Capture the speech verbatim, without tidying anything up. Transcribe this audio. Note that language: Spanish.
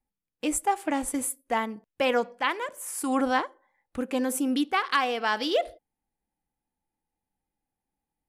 Esta frase es tan, pero tan absurda porque nos invita a evadir